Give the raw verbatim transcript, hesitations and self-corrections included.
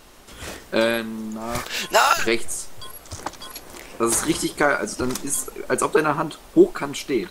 Äh, nach Nein. rechts. Das ist richtig geil. Also dann ist, als ob deine Hand hochkant steht.